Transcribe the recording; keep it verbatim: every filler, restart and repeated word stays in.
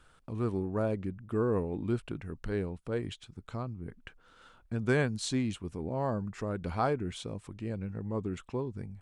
A little ragged girl lifted her pale face to the convict, and then, seized with alarm, tried to hide herself again in her mother's clothing.